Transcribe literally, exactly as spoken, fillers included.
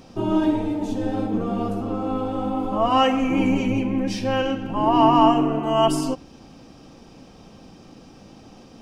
חיים של פרנס